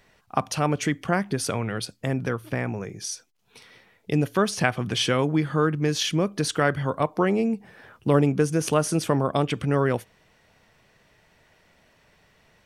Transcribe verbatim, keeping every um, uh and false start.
optometry practice owners, and their families. In the first half of the show, we heard Miz Schmuck describe her upbringing, learning business lessons from her entrepreneurial